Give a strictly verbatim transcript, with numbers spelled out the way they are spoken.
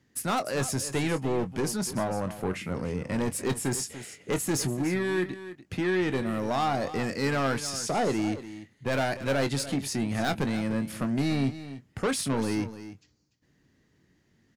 It's not a sustainable business model, unfortunately, and it's it's this it's this weird period in our life, in, in our society, that I that I just keep seeing happening. And then for me personally,